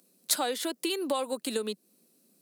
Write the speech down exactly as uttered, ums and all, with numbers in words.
ছয়শো তিন বর্গ কিলোমিটার।